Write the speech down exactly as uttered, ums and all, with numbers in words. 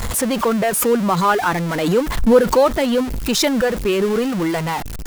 வசதி கொண்ட சூல் மஹால் அரண்மனையும் ஒரு கோட்டையும் கிஷன்கர் பேரூரில் உள்ளன.